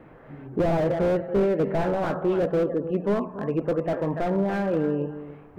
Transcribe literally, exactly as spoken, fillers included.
Y agradecer este decano, a ti y a todo tu equipo, al equipo que te acompaña y,